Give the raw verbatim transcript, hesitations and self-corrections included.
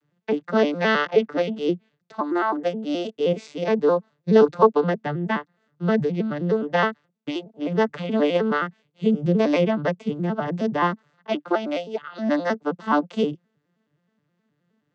ꯑꯩꯈꯣꯏꯅ ꯑꯩꯈꯣꯏꯒꯤ ꯊꯣꯡꯅꯥꯎꯗꯒꯤ ꯑꯦꯁꯤ ꯑꯗꯨ ꯂꯧꯊꯣꯛꯄ ꯃꯇꯝꯗ ꯃꯗꯨꯒꯤ ꯃꯅꯨꯡꯗ ꯄꯤꯛꯂꯤꯕ ꯈꯩꯔꯣꯏ ꯑꯃ ꯍꯤꯡꯗꯨꯅ ꯂꯩꯔꯝꯕ ꯊꯦꯡꯅꯕ ꯑꯗꯨꯗ ꯑꯩꯈꯣꯏꯅ ꯌꯥꯝꯅ ꯉꯛꯄ ꯐꯥꯎꯈꯤ꯫